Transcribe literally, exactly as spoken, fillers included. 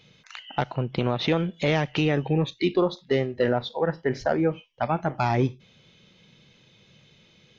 A continuación, he aquí algunos títulos de entre las obras del sabio Tabatabai.